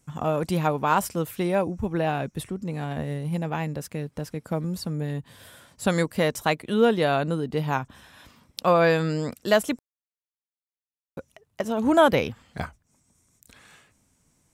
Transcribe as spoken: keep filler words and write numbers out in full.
Og de har jo varslet flere upopulære beslutninger øh, hen ad vejen, der skal, der skal komme, som, øh, som jo kan trække yderligere ned i det her. Og øh, lad os lige... Altså hundrede dage. Ja.